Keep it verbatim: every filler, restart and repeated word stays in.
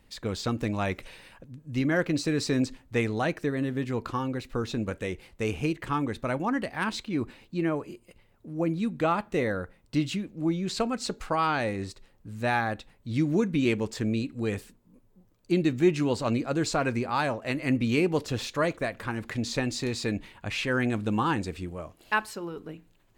It goes something like, the American citizens, they like their individual congressperson, but they, they hate Congress. But I wanted to ask you, you know, when you got there, did you were you somewhat surprised that you would be able to meet with individuals on the other side of the aisle and, and be able to strike that kind of consensus and a sharing of the minds, if you will? Absolutely.